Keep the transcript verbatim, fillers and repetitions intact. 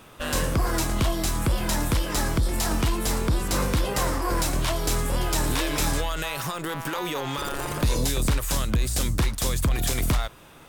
Let me one eight hundred blow your mind. Eight wheels in the front, they some big toys, twenty twenty-five.